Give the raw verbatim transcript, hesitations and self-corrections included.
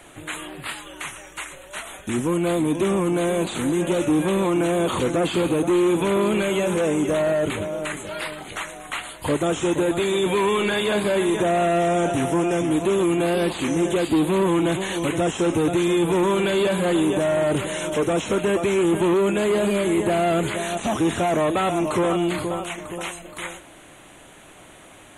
دیوونه میدونه چی میگه دیوونه، خدا شده دیوونه یه حیدر، خدا شده دیوونه یه حیدر. دیوونه میدونه چی میگه دیوونه، خدا شده دیوونه یه حیدر، خدا شده دیوونه یه حیدر. ساقی خرابم کن